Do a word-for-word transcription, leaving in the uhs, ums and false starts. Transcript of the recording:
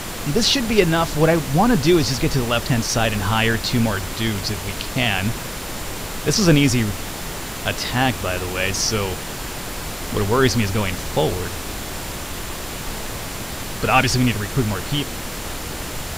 This should be enough. What I want to do is just get to the left-hand side and hire two more dudes if we can. This is an easy attack, by the way, so what worries me is going forward. But obviously we need to recruit more people.